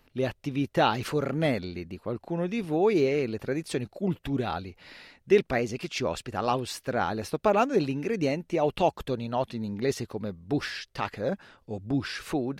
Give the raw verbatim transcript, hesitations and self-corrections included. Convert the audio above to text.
le attività, i fornelli di qualcuno di voi e le tradizioni culturali del paese che ci ospita, l'Australia. Sto parlando degli ingredienti autoctoni, noti in inglese come bush tucker o bush food,